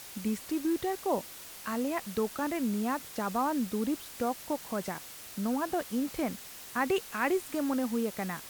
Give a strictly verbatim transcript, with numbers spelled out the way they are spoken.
ᱰᱤᱥᱴᱨᱤᱵᱤᱭᱩᱴᱟᱨ ᱠᱚ ᱟᱞᱮᱭᱟᱜ ᱫᱳᱠᱟᱱ ᱨᱮ ᱱᱮᱭᱟᱫ ᱪᱟᱵᱟᱣᱟᱱ ᱫᱩᱨᱤᱵ ᱥᱴᱚᱠ ᱠᱚ ᱠᱷᱚᱡᱟ ᱱᱚᱶᱟ ᱫᱚ ᱤᱧ ᱴᱷᱮᱱ ᱟᱹᱰᱤ ᱟᱹᱲᱤᱥ ᱜᱮ ᱢᱚᱱᱮ ᱦᱩᱭ ᱟᱠᱟᱱᱟ ᱾